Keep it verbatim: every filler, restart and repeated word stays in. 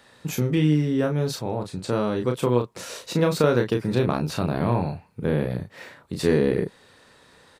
준비하면서 진짜 이것저것 신경 써야 될 게 굉장히 많잖아요. 네. 이제